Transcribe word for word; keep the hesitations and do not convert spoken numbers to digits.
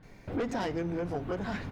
ไม่จ่ายเงินเดือนผมก็ได้